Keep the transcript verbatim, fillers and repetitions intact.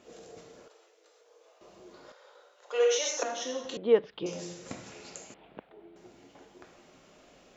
включи страшилки детские